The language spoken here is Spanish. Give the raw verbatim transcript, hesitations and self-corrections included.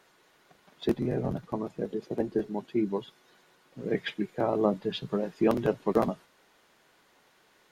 Se dieron a conocer diferentes motivos para explicar la desaparición del programa.